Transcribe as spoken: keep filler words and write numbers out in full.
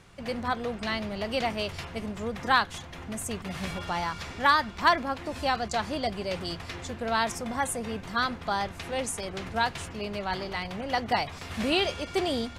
दिन भर लोग लाइन में लगे रहे, लेकिन रुद्राक्ष नसीब नहीं हो पाया। रात भर भक्तों की आवाजाही लगी रही। शुक्रवार सुबह से ही धाम पर फिर से रुद्राक्ष लेने वाले लाइन में लग गए। भीड़ इतनी